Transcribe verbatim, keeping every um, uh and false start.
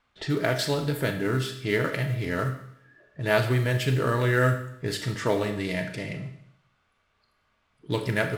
Two excellent defenders here and here, and as we mentioned earlier, is controlling the ant game. Looking at the